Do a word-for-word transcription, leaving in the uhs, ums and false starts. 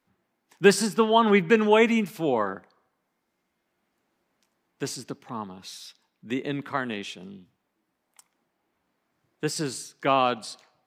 This is the one we've been waiting for. This is the promise, the incarnation. This is God's